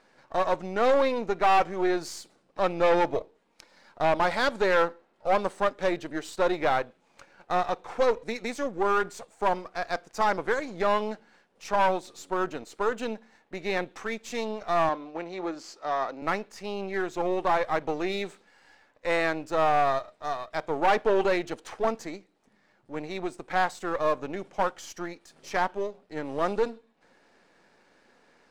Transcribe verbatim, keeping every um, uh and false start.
uh, of knowing the God who is unknowable. Um, I have there on the front page of your study guide uh, a quote. Th- these are words from, at the time, a very young Charles Spurgeon. Spurgeon began preaching um, when he was uh, nineteen years old, I, I believe, and uh, uh, at the ripe old age of twenty, when he was the pastor of the New Park Street Chapel in London.